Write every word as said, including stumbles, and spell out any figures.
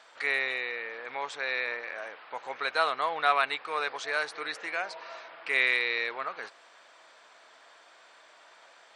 que hemos eh, pues completado, ¿no?, un abanico de posibilidades turísticas que, bueno, que